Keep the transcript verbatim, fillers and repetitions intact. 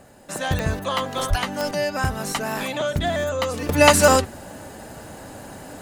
Sleepless out.